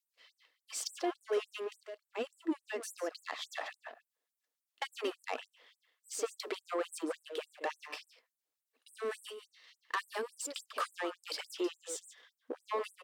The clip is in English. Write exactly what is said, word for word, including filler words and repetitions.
Instead of leaving that waiting movement to attach to her. Anyway, seemed to be no easy way to get back. Only, our youngest kid crying at her tears, only the